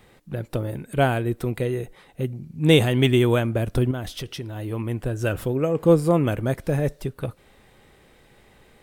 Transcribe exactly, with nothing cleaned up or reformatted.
nem tudom én, ráállítunk egy, egy néhány millió embert, hogy más se csináljon, mint ezzel foglalkozzon, mert megtehetjük.